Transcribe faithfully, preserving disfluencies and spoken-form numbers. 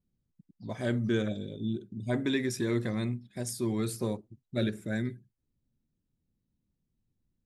بحب بحب ليجاسي أوي كمان، حاسه يا اسطى مختلف، فاهم؟